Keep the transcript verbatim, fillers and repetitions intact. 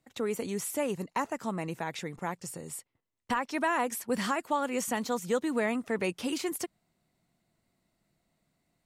factories that use safe and ethical manufacturing practices. Pack your bags with high-quality essentials you'll be wearing for vacations to